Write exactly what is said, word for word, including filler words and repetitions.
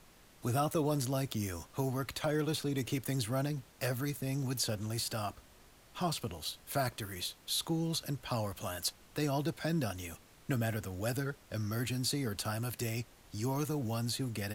Without the ones like you, who work tirelessly to keep things running, everything would suddenly stop. Hospitals, factories, schools, and power plants, they all depend on you. No matter the weather, emergency, or time of day, you're the ones who get it.